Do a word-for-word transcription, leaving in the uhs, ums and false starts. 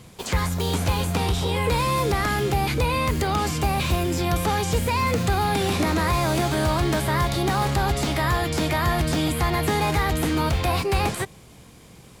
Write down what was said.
Trust me, stay, stay here. ねえなんでねえどうして返事遅い視線遠い名前を呼ぶ温度さ昨日と違う違う小さなズレが積もって熱